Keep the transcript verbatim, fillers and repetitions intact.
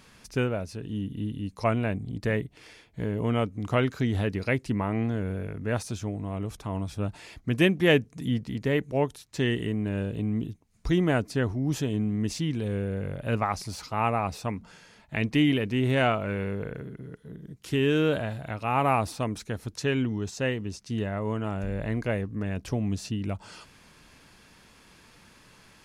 tilstedeværelse i, i, i Grønland i dag. Øh, under den kolde krig havde de rigtig mange øh, vejrstationer og lufthavne osv. Men den bliver i, i dag brugt til en, øh, en primært til at huse en missiladvarselsradar, som er en del af det her øh, kæde af, af radar, som skal fortælle U S A, hvis de er under øh, angreb med atommissiler.